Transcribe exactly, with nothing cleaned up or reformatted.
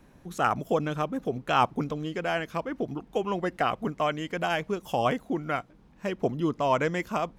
สามคนนะครับให้ผมกราบคุณตรงนี้ก็ได้นะครับให้ผมก้มลงไปกราบคุณตอนนี้ก็ได้เพื่อขอให้คุณอ่ะให้ผมอยู่ต่อได้ไหมครับ